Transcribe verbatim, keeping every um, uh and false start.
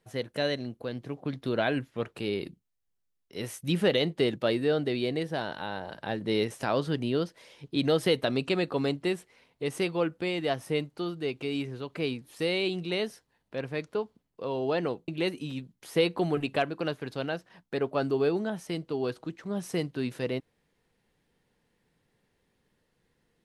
acerca del encuentro cultural, porque es diferente el país de donde vienes a, a- al de Estados Unidos. Y no sé, también que me comentes ese golpe de acentos de que dices, ok, sé inglés, perfecto, o bueno, inglés y sé comunicarme con las personas, pero cuando veo un acento o escucho un acento diferente,